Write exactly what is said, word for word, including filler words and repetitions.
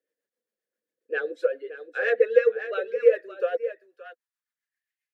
naamusaan jedha. Ayyaadallee gubbaan giriyaa tuutaa